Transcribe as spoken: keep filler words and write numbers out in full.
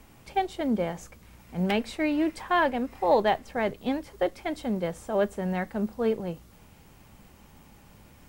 tension disc, and make sure you tug and pull that thread into the tension disc so it's in there completely.